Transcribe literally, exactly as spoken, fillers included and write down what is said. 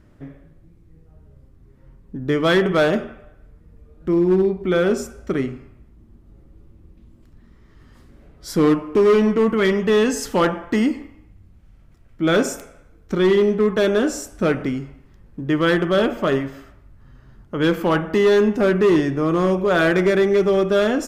Divide by two plus three. So two into twenty is forty plus three into ten is thirty divide by five. अब ये forty and thirty दोनों को add करेंगे तो होता है